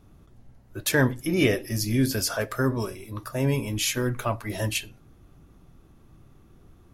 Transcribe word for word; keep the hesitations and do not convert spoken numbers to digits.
The term "idiot" is used as hyperbole in claiming insured comprehension.